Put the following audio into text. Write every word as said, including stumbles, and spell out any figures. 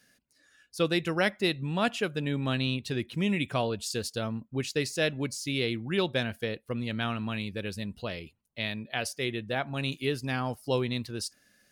So they directed much of the new money to the community college system, which they said would see a real benefit from the amount of money that is in play. And as stated, that money is now flowing into this